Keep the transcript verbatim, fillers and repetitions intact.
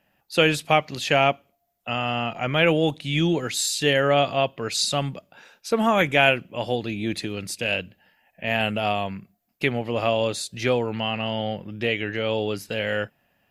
So I just popped to the shop. Uh, I might have woke you or Sarah up or some somehow I got a hold of you two instead. And um, came over to the house. Joe Romano, Dagger Joe, was there.